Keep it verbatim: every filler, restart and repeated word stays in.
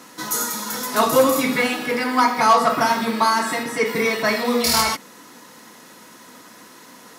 É o povo que vem querendo uma causa pra rimar, sempre ser treta, iluminar.